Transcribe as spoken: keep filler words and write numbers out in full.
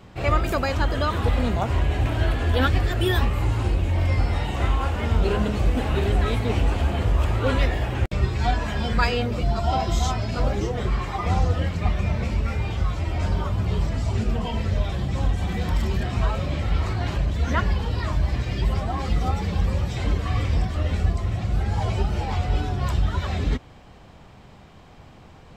Oke, Mami cobain satu dong. Itu nih, Mos. Ya makanya Kak bilang. Direndam direndam itu. Kunyit. Cobain octopus. Enak.